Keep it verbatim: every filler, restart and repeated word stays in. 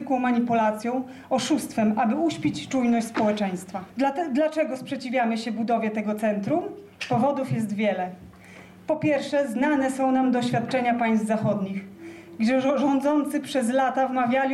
manipulacją, oszustwem, aby uśpić czujność społeczeństwa. Dlaczego sprzeciwiamy się budowie tego centrum? Powodów jest wiele. Po pierwsze, znane są nam doświadczenia państw zachodnich, gdzie rządzący przez lata wmawiali